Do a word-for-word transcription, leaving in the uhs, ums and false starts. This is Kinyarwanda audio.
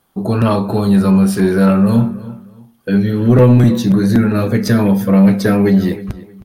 kuko nta kubahiriza amasezerano biburamo ikiguzi runaka cyaba amafaranga cyangwa igihe.